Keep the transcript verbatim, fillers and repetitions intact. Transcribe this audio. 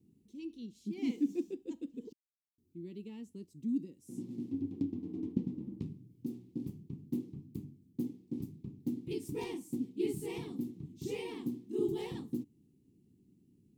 Kinky shit. You ready, guys? Let's do this. Express yourself. Share the wealth.